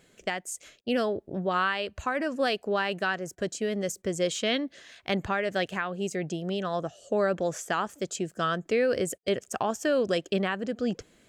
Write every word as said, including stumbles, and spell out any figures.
That's, you know, why part of like why God has put you in this position, and part of like how he's redeeming all the horrible stuff that you've gone through is it's also like inevitably